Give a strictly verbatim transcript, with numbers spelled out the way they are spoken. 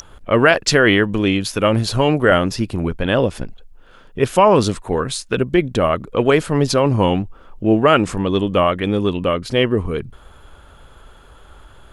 A rat terrier believes that on his home grounds he can whip an elephant. It follows, of course, that a big dog, away from his own home, will run from a little dog in the little dog's neighborhood.